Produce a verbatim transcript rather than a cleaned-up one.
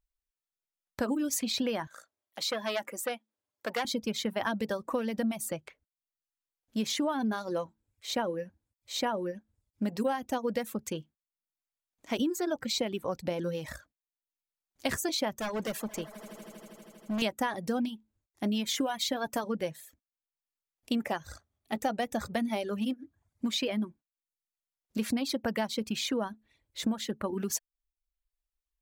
פאולוס השליח, אשר היה כזה, פגש את ישבעה בדרכו לדמשק. ישוע אמר לו, שאול, שאול, מדוע אתה רודף אותי? האם זה לא קשה לבעוט באלוהיך? איך זה שאתה רודף אותי? מי אתה, אדוני? אני ישוע אשר אתה רודף. אם כך, אתה בטח בן האלוהים, מושיענו. לפני שפגש את ישוע, שמו של פאולוס